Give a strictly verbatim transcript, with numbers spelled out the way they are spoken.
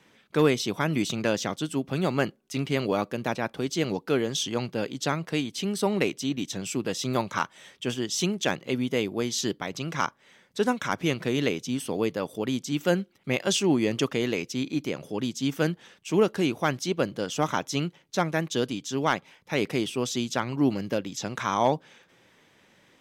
各位喜欢旅行的小资族朋友们，今天我要跟大家推荐我个人使用的一张可以轻松累积里程数的信用卡，就是星展 Everyday 威士白金卡。这张卡片可以累积所谓的活力积分，每二十五元就可以累积一点活力积分。除了可以换基本的刷卡金、账单折抵之外，它也可以说是一张入门的里程卡哦。